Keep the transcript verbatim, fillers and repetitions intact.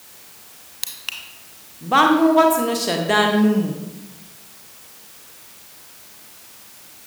Ban ho wɔte no hyɛ dan no mu.